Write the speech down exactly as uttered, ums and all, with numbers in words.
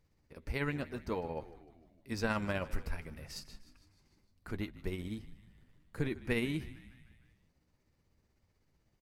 Appearing at the door is our male protagonist. Could it be? Could it be?